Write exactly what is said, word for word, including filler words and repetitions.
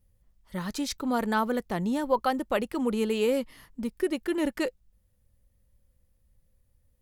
ராஜேஷ் குமார் நாவல தனியா உக்காந்து படிக்க முடியலையே, திக்கு திக்குன்னு இருக்கு.